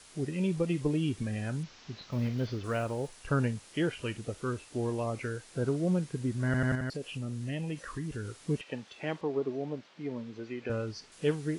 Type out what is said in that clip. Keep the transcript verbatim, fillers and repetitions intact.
"Would anybody believe, ma'am," exclaimed Missus Rattle, turning fiercely to the first-floor lodger, "that a woman could be married to such an unmanly creature, which can tamper with a woman's feelings as he does? Every